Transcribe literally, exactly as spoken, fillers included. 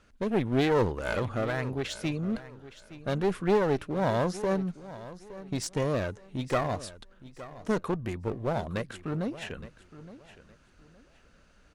Very real, though, her anguish seemed, and if real it was, then... He stared, he gasped. There could be but one explanation.